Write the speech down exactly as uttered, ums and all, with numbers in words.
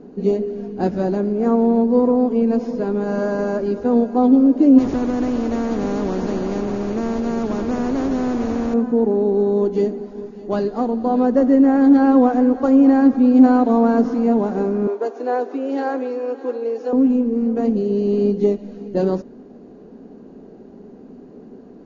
أفلم ينظروا إلى السماء فوقهم كيف بنيناها وزيناها وما لها من فروج والأرض مددناها وألقينا فيها رواسي وأنبتنا فيها من كل زوج بهيج